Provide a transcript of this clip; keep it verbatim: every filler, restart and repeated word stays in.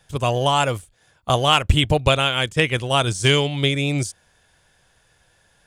with a lot of a lot of people, but I, I take a lot of Zoom meetings.